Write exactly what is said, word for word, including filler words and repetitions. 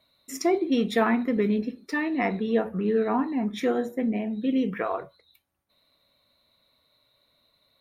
Instead, he joined the Benedictine Abbey of Beuron and chose the name Willibrord.